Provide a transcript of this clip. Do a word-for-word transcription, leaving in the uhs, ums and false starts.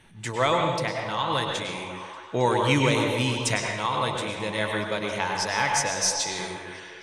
drone technology or U A V technology that everybody has access to.